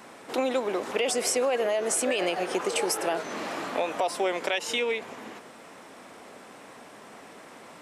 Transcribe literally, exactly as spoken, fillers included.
Не люблю. Прежде всего, это, наверное, семейные какие-то чувства. Он по-своему красивый.